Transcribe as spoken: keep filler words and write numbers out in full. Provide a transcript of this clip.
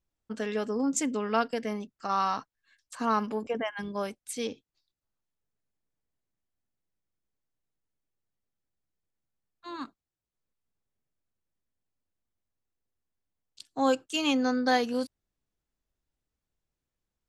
들려도 흠칫 놀라게 되니까 잘 안 보게 되는 거 있지? 응. 어, 있긴 있는데, 요,